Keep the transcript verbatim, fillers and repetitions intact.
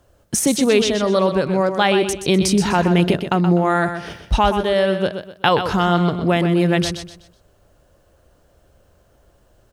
situation a little bit more light into how to make it a more positive outcome when we eventually